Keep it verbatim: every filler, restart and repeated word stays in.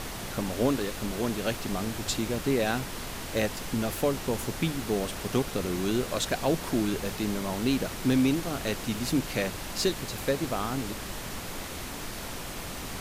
kommer rundt, og jeg kommer rundt i rigtig mange butikker, det er, at når folk går forbi vores produkter derude og skal afkode, at det er med magneter, med mindre at de ligesom kan, selv kan tage fat i varen,